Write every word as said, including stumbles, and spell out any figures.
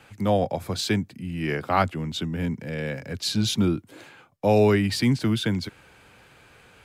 når at få sendt i radioen simpelthen af, af tidsnød. Og i seneste udsendelse